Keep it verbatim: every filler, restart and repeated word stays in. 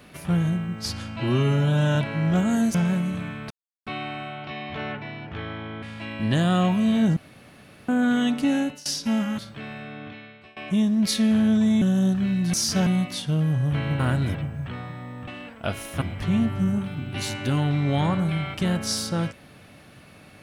Friends were at my side. Now will I get sucked into the end sight of I live. I find people just don't wanna get sucked